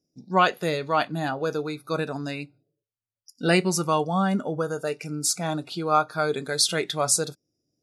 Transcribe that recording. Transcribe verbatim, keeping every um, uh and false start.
right there, right now, whether we've got it on the labels of our wine or whether they can scan a Q R code and go straight to our certification